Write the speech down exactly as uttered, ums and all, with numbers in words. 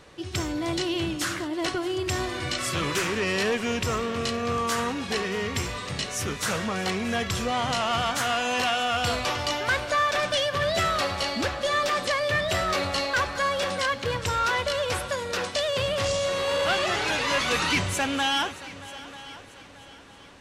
సుడిరేగుతోందే సుఖమైన జ్వాల గిచ్చన్నా